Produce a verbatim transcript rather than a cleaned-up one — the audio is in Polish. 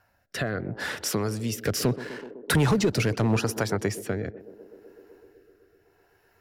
ten, to są nazwiska, to są... Tu nie chodzi o to, że ja tam muszę stać na tej scenie.